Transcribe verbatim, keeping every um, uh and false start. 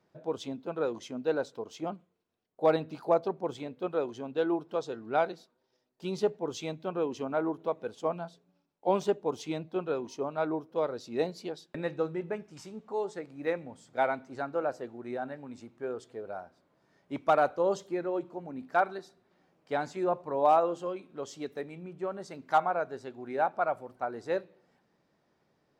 por ciento en reducción de la extorsión, cuarenta y cuatro por ciento en reducción del hurto a celulares, quince por ciento en reducción al hurto a personas, once por ciento en reducción al hurto a residencias. En el dos mil veinticinco seguiremos garantizando la seguridad en el municipio de Dos Quebradas. Y para todos quiero hoy comunicarles que han sido aprobados hoy los siete mil millones en cámaras de seguridad para fortalecer